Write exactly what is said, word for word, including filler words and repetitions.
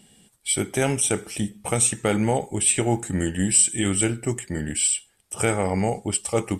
Ce terme s'applique principalement aux cirrocumulus et aux altocumulus, très rarement aux stratocumulus.